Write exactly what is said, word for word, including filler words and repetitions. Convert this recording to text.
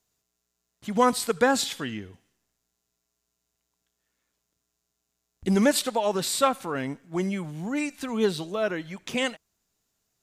He wants the best for you. In the midst of all the suffering, when you read through his letter, you can't